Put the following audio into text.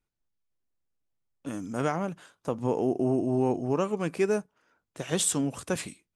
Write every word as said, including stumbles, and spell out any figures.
ما بعمل. طب و- و- و- ورغم كده تحسه مختفي.